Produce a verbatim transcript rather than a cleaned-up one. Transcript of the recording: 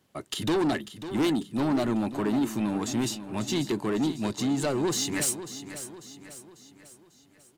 起動なり、ゆえに能なるもこれに不能を示し、用いてこれに用いざるを示す。